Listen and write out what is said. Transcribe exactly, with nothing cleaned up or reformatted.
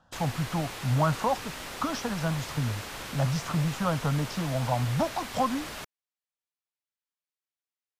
sont plutôt moins fortes que chez les industriels. La distribution est un métier où on vend beaucoup de produits,